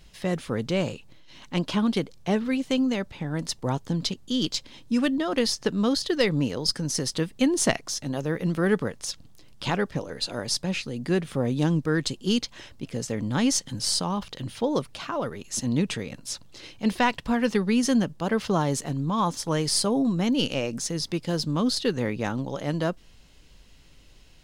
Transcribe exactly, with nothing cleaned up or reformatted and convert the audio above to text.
fed for a day, and counted everything their parents brought them to eat, you would notice that most of their meals consist of insects and other invertebrates. Caterpillars are especially good for a young bird to eat because they're nice and soft and full of calories and nutrients. In fact, part of the reason that butterflies and moths lay so many eggs is because most of their young will end up